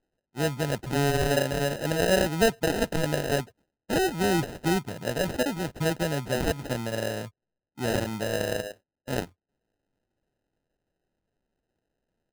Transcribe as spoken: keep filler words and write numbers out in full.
Very stupid. And, uh,